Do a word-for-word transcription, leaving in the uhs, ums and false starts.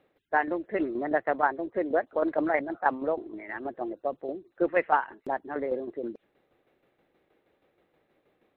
การลงทุนเงินรัฐบาลลงทุนเบิดผลกำไรมันต่ำลงนี่นะมันต้องปรับปรุงคือไฟฟ้ารัฐเฮาเลยลงทุน